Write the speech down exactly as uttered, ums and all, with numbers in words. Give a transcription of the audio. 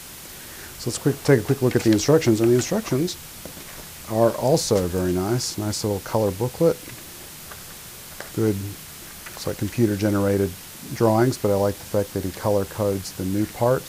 So let's quick, take a quick look at the instructions, and the instructions are also very nice. Nice little color booklet. Good, looks like computer generated drawings, but I like the fact that he color codes the new parts